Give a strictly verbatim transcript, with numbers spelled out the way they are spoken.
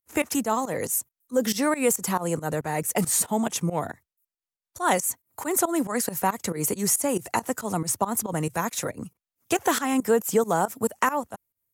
fifty dollars, luxurious Italian leather bags, and so much more. Plus, Quince only works with factories that use safe, ethical, and responsible manufacturing. Get the high-end goods you'll love without the